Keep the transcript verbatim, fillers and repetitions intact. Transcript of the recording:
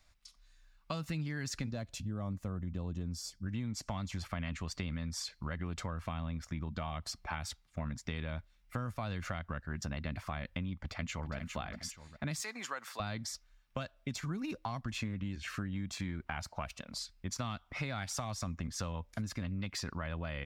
Other thing here is conduct your own thorough due diligence, reviewing sponsors' financial statements, regulatory filings, legal docs, past performance data, verify their track records, and identify any potential, potential red flags. Potential red. And I say these red flags, but it's really opportunities for you to ask questions. It's not, hey, I saw something, so I'm just going to nix it right away.